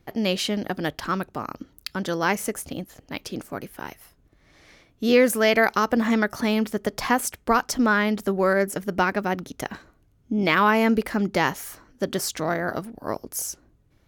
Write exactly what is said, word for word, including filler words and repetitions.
detonation of an atomic bomb on July sixteenth, nineteen forty-five. Years later, Oppenheimer claimed that the test brought to mind the words of the Bhagavad Gita, "Now I am become death, the destroyer of worlds."